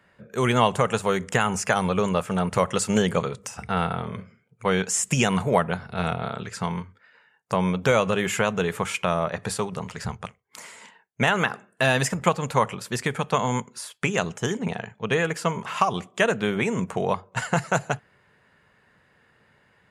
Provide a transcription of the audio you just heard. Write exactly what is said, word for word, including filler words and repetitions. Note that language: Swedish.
Original Turtles var ju ganska annorlunda från den Turtles som ni gav ut. Uh, var ju stenhård. Uh, liksom. De dödade ju Shredder i första episoden till exempel. Men, men uh, vi ska inte prata om Turtles. Vi ska ju prata om speltidningar. Och det är liksom halkade du in på.